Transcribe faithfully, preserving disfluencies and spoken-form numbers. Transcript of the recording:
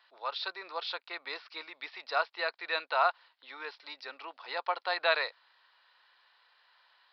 ವರ್ಷದಿಂದ ವರ್ಷಕ್ಕೆ ಬೇಸಿಗೆಯಲ್ಲಿ ಬಿಸಿ ಜಾಸ್ತಿ ಆಗ್ತಿದೆ ಅಂತ ಯು ಎಸ್ ಲಿ ಜನರು ಭಯ ಪಡ್ತಾ ಇದ್ದಾರೆ.